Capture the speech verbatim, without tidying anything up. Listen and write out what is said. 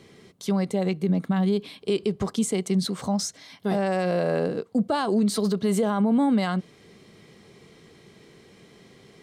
qui ont été avec des mecs mariés et, et pour qui ça a été une souffrance ouais. euh, ou pas, ou une source de plaisir à un moment, mais un